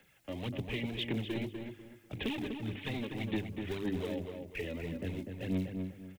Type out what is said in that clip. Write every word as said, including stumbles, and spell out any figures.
um, what the payment's going to be. I'll tell you the, the thing that we did very well, Pam, and, and, and, and